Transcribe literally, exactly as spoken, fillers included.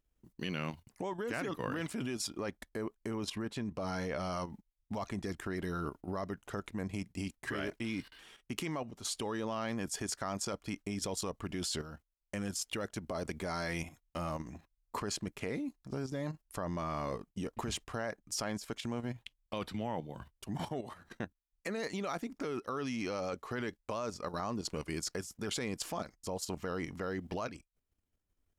you know, well, Renfield, Renfield is like it, it was written by uh, Walking Dead creator Robert Kirkman. He he created right. he he came up with the storyline. It's his concept. He, he's also a producer, and it's directed by the guy um, Chris McKay. Is that his name? From uh, Chris Pratt science fiction movie. Oh, Tomorrow War. Tomorrow War. And it, you know, I think the early uh, critic buzz around this movie, it's it's they're saying it's fun. It's also very very bloody.